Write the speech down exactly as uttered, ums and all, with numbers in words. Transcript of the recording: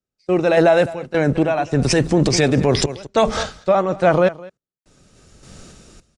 sur de la isla de Fuerteventura, a la ciento seis punto siete y por supuesto todas nuestras redes